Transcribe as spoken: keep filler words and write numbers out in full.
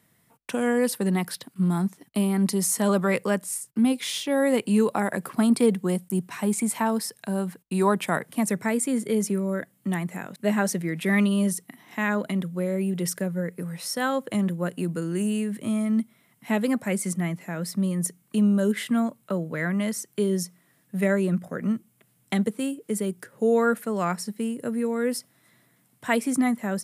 Taurus for the next month. And to celebrate, let's make sure that you are acquainted with the Pisces house of your chart. Cancer, Pisces is your ninth house, the house of your journeys, how and where you discover yourself and what you believe in. Having a Pisces ninth house means emotional awareness is very important. Empathy is a core philosophy of yours. Pisces ninth house